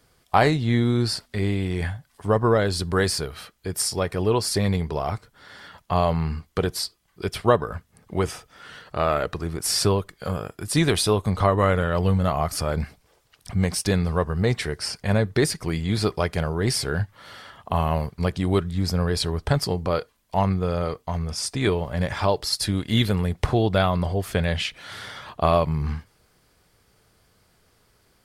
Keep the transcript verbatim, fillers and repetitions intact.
I use a rubberized abrasive. It's like a little sanding block, um, but it's it's rubber with, uh, I believe it's silic. Uh, it's either silicon carbide or alumina oxide mixed in the rubber matrix, and I basically use it like an eraser, uh, like you would use an eraser with pencil, but on the on the steel, and it helps to evenly pull down the whole finish. Um,